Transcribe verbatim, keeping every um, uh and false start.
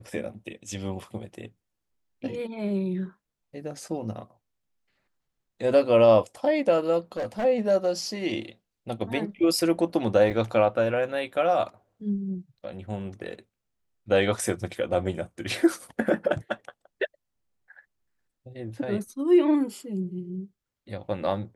学生なんて、自分も含めて。いやいやいや。怠惰そうな。いや、だから、怠惰だか、怠惰だし、なんか勉はい。強することも大学から与えられないから、うん。日本で大学生の時からダメになってるよ。え、怠そうそういうもんですよね。いや、わかんない。